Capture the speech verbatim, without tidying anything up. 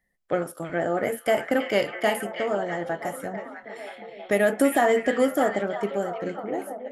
por los corredores, ca creo que casi todas las vacaciones. Pero, ¿tú sabes, te gusta otro tipo de películas?